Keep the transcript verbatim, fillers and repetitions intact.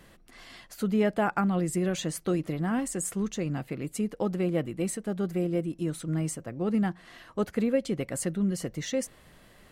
Студијата анализираше сто и тринаесет случаи на фелицид од две илјади и десета до две илјади и осумнаесета година, откривајќи дека седумдесет и шест